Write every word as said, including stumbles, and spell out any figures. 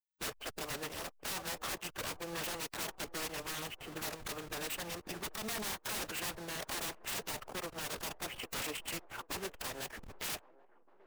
wprowadzenia poprawek. Chodzi tu o wymierzenie kar pozbawienia wolności z warunkowym zawieszeniem i wykonania kar grzewny oraz w przypadku równowartości korzyści uzyskanych.